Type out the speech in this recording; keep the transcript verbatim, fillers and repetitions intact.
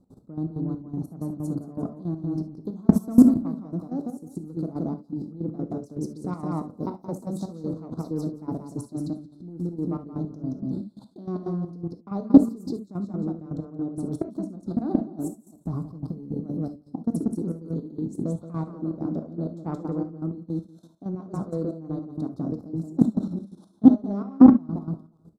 brand new one several months ago, and it has so many health benefits. If you look at it up, you read about those for yourself. That essentially helps your lymphatic system move through your body differently. And I used to jump out of my bed when I was a kid because my parents back in the like that's what the early eighties they had on my bed and they traveled around me, and that was really when I jumped out of things. And now I'm back